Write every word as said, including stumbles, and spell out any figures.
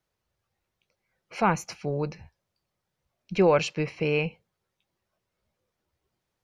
Fast food. Gyors büfé.